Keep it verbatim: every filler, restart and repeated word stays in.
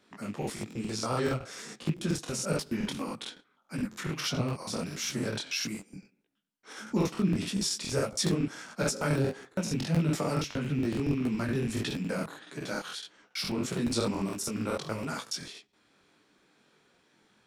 Beim Propheten Jesaja gibt es das als Bildwort, eine Pflugschar aus einem Schwert schmieden. Ursprünglich ist diese Aktion als eine ganz interne Veranstaltung der jungen Gemeinde in Wittenberg gedacht, schon für den Sommer neunzehnhundertdreiundachtzig.